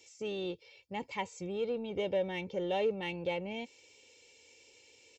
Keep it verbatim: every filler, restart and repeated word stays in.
عکسی نه تصویری میده به من که لای منگنه